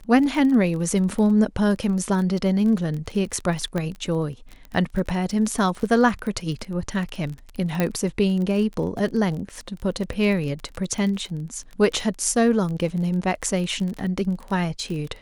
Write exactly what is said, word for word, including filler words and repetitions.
When Henry was informed that Perkin landed in England, he expressed great joy, and prepared himself with alacrity to attack him, in hopes of being able at length to put a period to pretensions which had so long given him vexation and inquietude.